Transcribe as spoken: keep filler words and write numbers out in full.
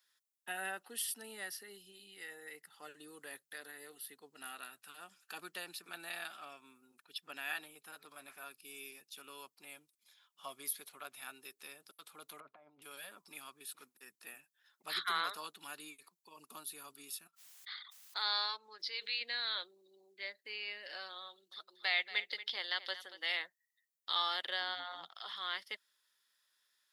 अ, कुछ नहीं ऐसे ही अ, एक हॉलीवुड एक्टर है उसी को बना रहा था। काफ़ी टाइम से मैंने अम, कुछ बनाया नहीं था तो मैंने कहा कि चलो अपने हॉबीज़ पे थोड़ा ध्यान देते हैं, तो थोड़ा-थोड़ा टाइम जो है अपनी हॉबीज़ को देते हैं। बाकी तुम हाँ। बताओ तुम्हारी कौन-कौन सी हॉबीज़ हैं? अ, मुझे भी ना उम, जैसे अम, बैडमिंटन खेलना पसंद है और हुँ, हुँ। अ, हाँ ऐसे